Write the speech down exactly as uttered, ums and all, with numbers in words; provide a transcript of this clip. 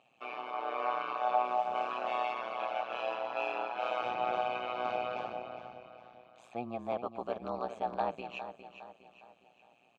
Синє небо повернулося набіч.